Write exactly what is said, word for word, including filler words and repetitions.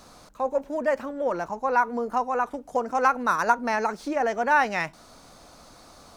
เขาก็พูดได้ทั้งหมดแหละเขาก็รักมึงเขาก็รักทุกคนเขารักหมารักแมวรักเหี้ยอะไรก็ได้ไง